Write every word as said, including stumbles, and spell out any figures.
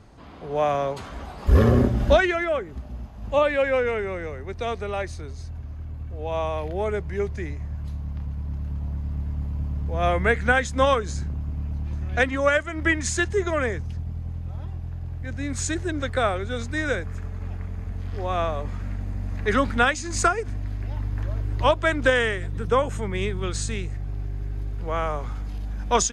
Wow. Oi, oi, oi. Oi, oi, oi, oi, oi, oi. Without the license. Wow, what a beauty. Wow, make nice noise. And you haven't been sitting on it. You didn't sit in the car, you just did it. Wow. It look nice inside? Open the, the door for me, we'll see. Wow. Oh, so